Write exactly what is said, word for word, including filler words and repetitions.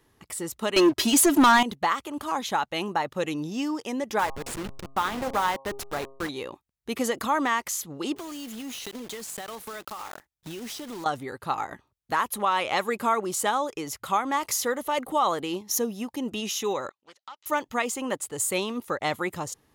is putting peace of mind back in car shopping by putting you in the driver's seat to find a ride that's right for you. Because at CarMax, we believe you shouldn't just settle for a car. You should love your car. That's why every car we sell is CarMax certified quality, so you can be sure, with upfront pricing that's the same for every customer.